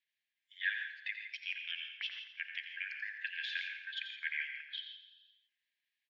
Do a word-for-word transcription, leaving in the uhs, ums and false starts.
Hi ha tipus d'òrgans particularment en les cèl·lules eucariotes.